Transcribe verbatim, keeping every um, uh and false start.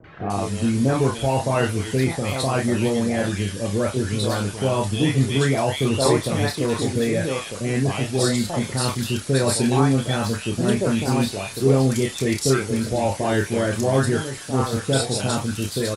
Um, the number of qualifiers was based on a five-year rolling average of wrestlers in the round of twelve. Division three also was based on historical data, and this is where you see conferences, say like the New England Conference with nineteen teams, would only get, say, thirteen qualifiers, whereas larger, more successful conferences, say like